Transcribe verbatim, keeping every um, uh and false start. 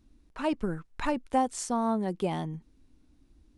Piper, pipe that song again.